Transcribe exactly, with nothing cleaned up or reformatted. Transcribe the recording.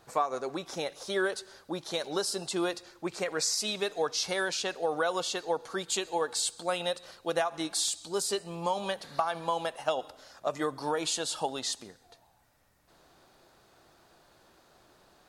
Father, that we can't hear it, we can't listen to it, we can't receive it or cherish it or relish it or preach it or explain it without the explicit moment-by-moment help of your gracious Holy Spirit.